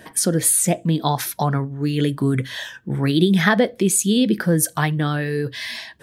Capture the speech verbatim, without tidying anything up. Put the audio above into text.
sort of set me off on a really good reading habit this year, because I know